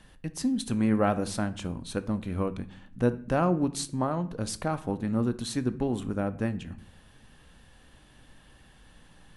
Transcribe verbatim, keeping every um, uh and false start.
"It seems to me rather, Sancho," said Don Quixote, "that thou wouldst mount a scaffold in order to see the bulls without danger."